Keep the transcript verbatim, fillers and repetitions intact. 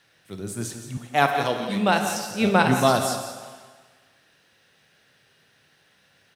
for this. This you have to help me. You must. You must. You must.